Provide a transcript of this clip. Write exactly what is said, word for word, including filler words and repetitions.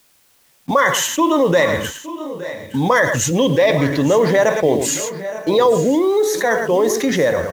Marcos, tudo no débito. Marcos, no débito não gera pontos. Em alguns cartões que geram.